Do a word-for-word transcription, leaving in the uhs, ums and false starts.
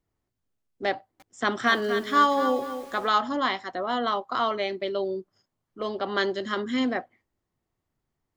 แบบสำคัญเท่ากับเราเท่าไรค่ะ แต่ว่าเราก็เอาแรงไปลง ลงกับมันจนทำให้แบบ